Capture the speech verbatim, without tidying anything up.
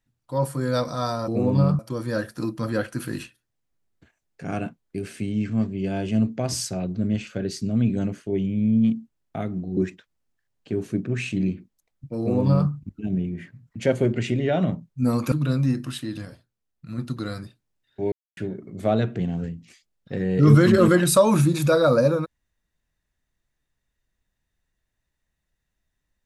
Qual foi a, a última Porra, tua viagem, que tu- a última viagem que tu fez? cara, eu fiz uma viagem ano passado, nas minhas férias, se não me engano, foi em agosto, que eu fui pro Chile com Porra, amigos. Já foi pro Chile já, não? não, tão grande ir pro Chile, velho. Muito grande. Poxa, vale a pena, velho. É, Eu eu vejo, fui eu vejo só os vídeos da galera, né?